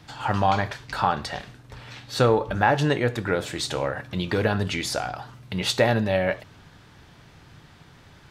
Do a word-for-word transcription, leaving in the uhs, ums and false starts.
harmonic content. So imagine that you're at the grocery store and you go down the juice aisle and you're standing there